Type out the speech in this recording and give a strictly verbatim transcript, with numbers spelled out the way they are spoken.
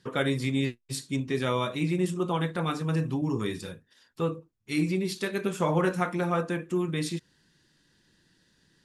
দরকারি জিনিস কিনতে যাওয়া, এই জিনিসগুলো তো অনেকটা মাঝে মাঝে দূর হয়ে যায়। তো এই জিনিসটাকে তো শহরে থাকলে হয়তো একটু বেশি